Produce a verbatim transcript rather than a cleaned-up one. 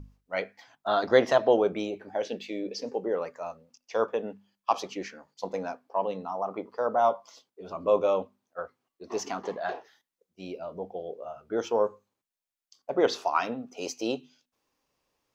right? Uh, a great example would be a comparison to a simple beer like um, Terrapin Hops Executioner, something that probably not a lot of people care about. It was on BOGO, or it was discounted at the uh, local uh, beer store. That beer is fine, tasty.